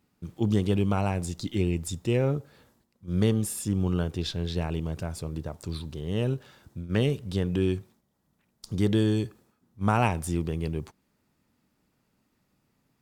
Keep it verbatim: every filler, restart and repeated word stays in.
ou bien il y a des maladies qui héréditaires, même si mon l'ont changé l'alimentation, il a toujours gagné, mais il y a de il y a de maladies ou bien il y a de